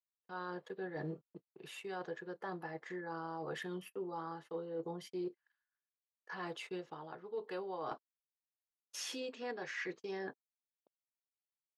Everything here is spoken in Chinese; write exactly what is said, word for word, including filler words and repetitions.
他这个人需要的这个蛋白质啊、维生素啊，所有的东西太缺乏了。如果给我七天的时间